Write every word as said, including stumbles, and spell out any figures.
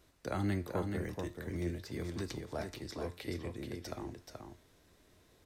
The unincorporated community of Little Black is located in the town.